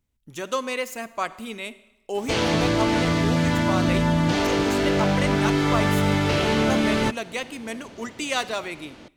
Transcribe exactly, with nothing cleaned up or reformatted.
ਜਦੋਂ ਮੇਰੇ ਸਹਿਪਾਠੀ ਨੇ ਉਹੀ ਉਂਗਲ ਆਪਣੇ ਮੂੰਹ ਵਿੱਚ ਪਾ ਲਈ ਜੋ ਉਸਨੇ ਆਪਣੇ ਨੱਕ ਪਾਈ ਸੀ ਤਾਂ ਮੈਨੂੰ ਲੱਗਿਆ ਕਿ ਮੈਨੂੰ ਉਲਟੀ ਆ ਜਾਵੇਗੀ।